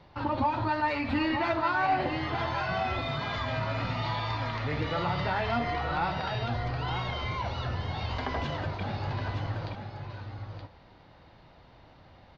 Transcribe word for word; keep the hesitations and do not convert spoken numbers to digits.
พร้อมๆกันเลยอีกทีได้ไหมนี่คือกำลังใจครับ